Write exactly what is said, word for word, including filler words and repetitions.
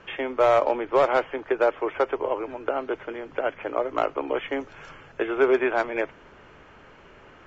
و امیدوار هستیم که در فرصت باقی موندن بتونیم در کنار مردم باشیم. اجازه بدید همین